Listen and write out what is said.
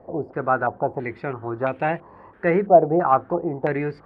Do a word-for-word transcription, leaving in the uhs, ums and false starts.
उसके बाद आपका सिलेक्शन हो जाता है। कहीं पर भी आपको इंटरव्यूज़